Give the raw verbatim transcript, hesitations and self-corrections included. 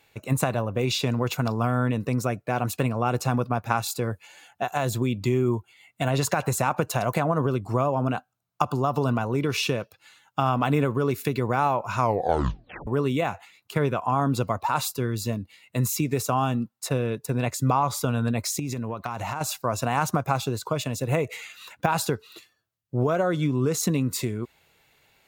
like Inside Elevation. We're trying to learn and things like that. I'm spending a lot of time with my pastor as we do. And I just got this appetite. Okay, I want to really grow. I want to up level in my leadership. Um, I need to really figure out how I really, yeah, carry the arms of our pastors and and see this on to, to the next milestone and the next season of what God has for us. And I asked my pastor this question. I said, hey, Pastor, what are you listening to